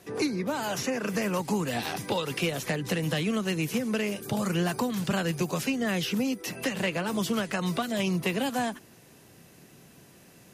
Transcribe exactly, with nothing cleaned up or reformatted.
Y va a ser de locura, porque hasta el treinta y uno de diciembre, por la compra de tu cocina Schmidt, te regalamos una campana integrada